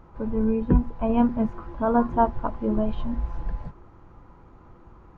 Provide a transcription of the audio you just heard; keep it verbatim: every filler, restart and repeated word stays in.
For the region's A M Escutalata populations.